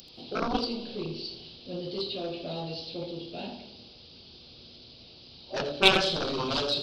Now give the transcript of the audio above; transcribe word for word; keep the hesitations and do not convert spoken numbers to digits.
always increase when the discharge valve is throttled back? Unfortunately, that's